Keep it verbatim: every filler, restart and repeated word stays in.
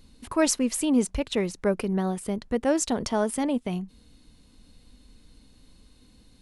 Of course we've seen his pictures, broke in Millicent, but those don't tell us anything.